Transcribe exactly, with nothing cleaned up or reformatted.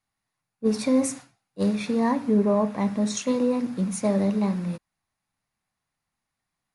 Features Asia, Europe and Australia in several languages.